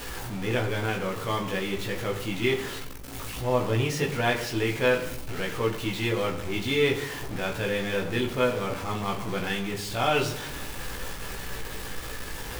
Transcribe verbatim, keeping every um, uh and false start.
मेरा गाना dot com जाइए, चेकआउट कीजिए और वहीं से ट्रैक्स लेकर रिकॉर्ड कीजिए और भेजिए। गाता रहे मेरा दिल पर और हम आपको बनाएंगे स्टार्स।